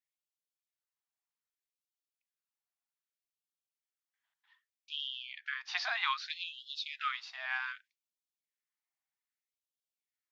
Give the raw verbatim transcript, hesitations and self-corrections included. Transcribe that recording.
对，其实有时候我学到一些，